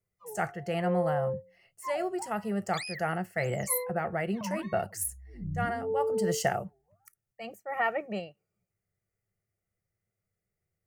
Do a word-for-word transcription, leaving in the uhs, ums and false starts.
It's Doctor Dana Malone. Today we'll be talking with Doctor Donna Freitas about writing trade books. Donna, welcome to the show. Thanks for having me.